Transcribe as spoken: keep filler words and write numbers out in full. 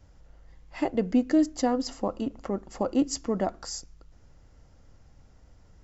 had the biggest jumps for it for its products